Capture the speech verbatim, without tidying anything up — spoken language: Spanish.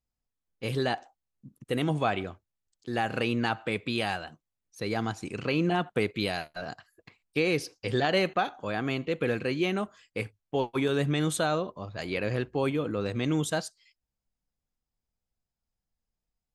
Es la, tenemos varios. La reina pepiada. Se llama así, reina pepiada. ¿Qué es? Es la arepa, obviamente, pero el relleno es pollo desmenuzado. O sea, hierves el pollo, lo desmenuzas.